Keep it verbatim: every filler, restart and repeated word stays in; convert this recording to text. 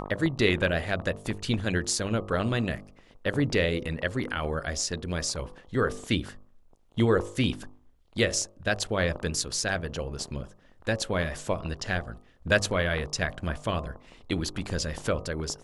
Every day that I had that fifteen hundred sewn up around my neck, every day and every hour I said to myself, "You're a thief. You're a thief." Yes, that's why I've been so savage all this month. That's why I fought in the tavern. That's why I attacked my father. It was because I felt I was